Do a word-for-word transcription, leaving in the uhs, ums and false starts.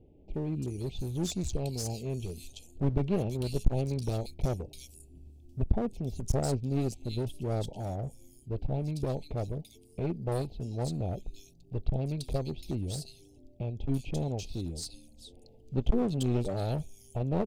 three liter Suzuki Samurai engine. We begin with the timing belt cover. The parts and supplies needed for this job are the timing belt cover, eight bolts and one nut, the timing cover seal, and two channel seals. The tools needed are a nut